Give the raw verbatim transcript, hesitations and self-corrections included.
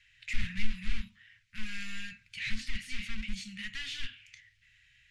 就没有用，呃，还是得自己放平心态。但是